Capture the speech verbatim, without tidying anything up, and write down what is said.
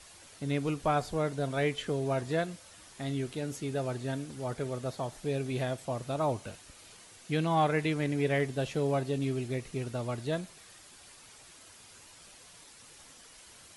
enable password, then write show version, and you can see the version whatever the software we have for the router. You know already when we write the show version, you will get here the version.